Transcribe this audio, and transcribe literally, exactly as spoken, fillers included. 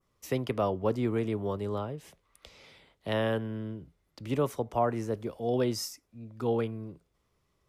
think about what do you really want in life. And the beautiful part is that you're always going